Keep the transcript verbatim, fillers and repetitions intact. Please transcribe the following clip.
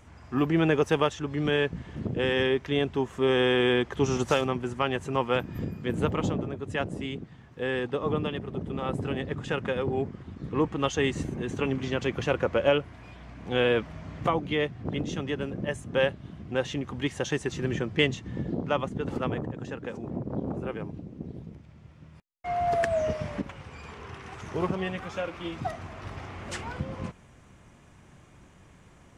Lubimy negocjować, lubimy e, klientów, e, którzy rzucają nam wyzwania cenowe, więc zapraszam do negocjacji, e, do oglądania produktu na stronie ekosiarka kropka e u lub naszej stronie bliźniaczej kosiarka kropka p l. E, V G pięćdziesiąt jeden S B na silniku Brixa sześćset siedemdziesiąt pięć. Dla Was Piotr Adamek, ekosiarka kropka e u. Pozdrawiam. Uruchomienie kosiarki.